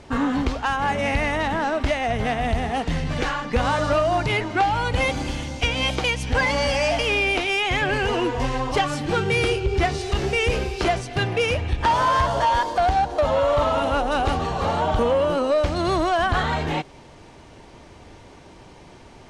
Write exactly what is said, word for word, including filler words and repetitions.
Who I am, yeah, yeah. God, God wrote it, wrote it in His plan. Just for me, just for me, just for me. Oh, oh, oh, oh, oh.